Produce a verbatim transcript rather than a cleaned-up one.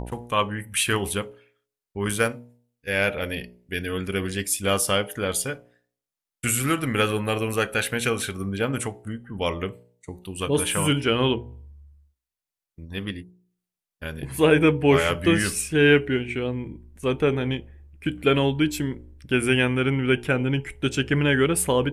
çok daha büyük bir şey olacağım. O yüzden eğer hani beni öldürebilecek silah sahiplerse süzülürdüm, biraz onlardan uzaklaşmaya çalışırdım diyeceğim de çok büyük bir varlığım. Çok da uzaklaşamam. Nasıl süzüleceksin oğlum? Ne bileyim. Yani uzayda boşlukta şey yapıyor şu an. Zaten hani kütlen olduğu için gezegenlerin bir de kendinin kütle çekimine göre sabit